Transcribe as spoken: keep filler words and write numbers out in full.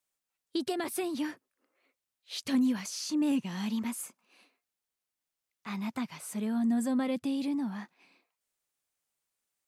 いけませんよ。人には使命があります。あなたがそれを望まれているのは